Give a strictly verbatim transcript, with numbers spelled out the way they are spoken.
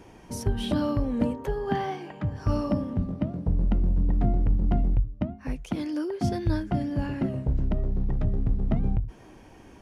So show me the way home. I can't lose another life.